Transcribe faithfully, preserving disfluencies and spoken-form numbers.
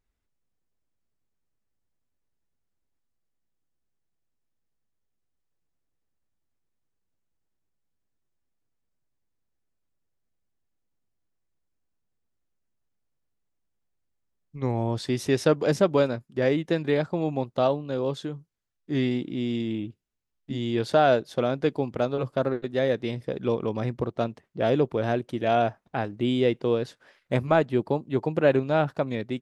No, sí, sí, esa, esa es buena. Y ahí tendrías como montado un negocio y, y, y, o sea, solamente comprando los carros ya, ya tienes que- lo, lo más importante. Ya ahí lo puedes alquilar al día y todo eso. Es más, yo, com- yo compraré unas camioneticas